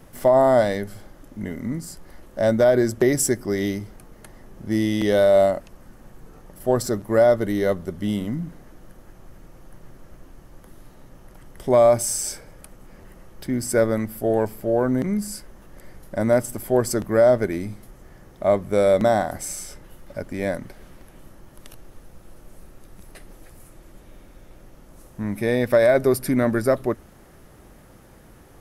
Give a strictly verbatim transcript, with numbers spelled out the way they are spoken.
five newtons, and that is basically the uh, force of gravity of the beam plus two thousand seven hundred forty-four newtons, and that's the force of gravity of the mass at the end. Okay, if I add those two numbers up, what